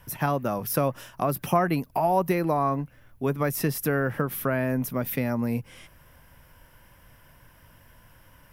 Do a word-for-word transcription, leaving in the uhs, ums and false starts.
It's hell though. So I was partying all day long with my sister, her friends, my family.